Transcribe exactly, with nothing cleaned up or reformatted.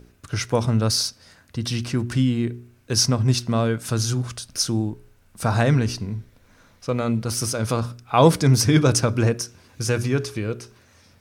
gesprochen, dass die G Q P es noch nicht mal versucht zu verheimlichen, sondern dass das einfach auf dem Silbertablett serviert wird